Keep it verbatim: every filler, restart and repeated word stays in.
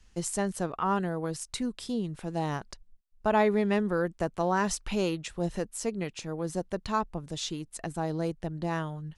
His sense of honor was too keen for that. But I remembered that the last page with its signature was at the top of the sheets as I laid them down.